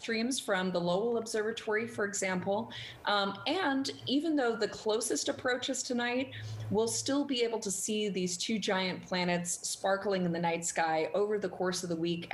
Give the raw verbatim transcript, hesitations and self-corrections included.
streams from the Lowell Observatory, for example. Um, and even though the closest approaches tonight, we'll still be able to see these two giant planets sparkling in the night sky over the course of the week